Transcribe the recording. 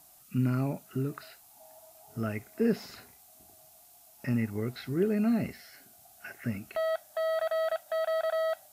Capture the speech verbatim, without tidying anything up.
now looks like this, and it works really nice, I think.